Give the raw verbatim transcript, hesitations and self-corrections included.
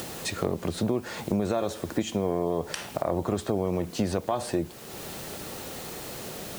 цих процедур. І ми зараз фактично використовуємо ті запаси,